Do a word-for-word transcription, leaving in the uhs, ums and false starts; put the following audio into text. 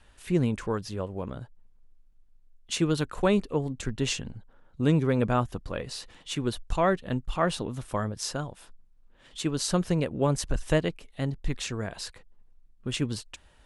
feeling towards the old woman. She was a quaint old tradition, lingering about the place. She was part and parcel of the farm itself. She was something at once pathetic and picturesque, but she was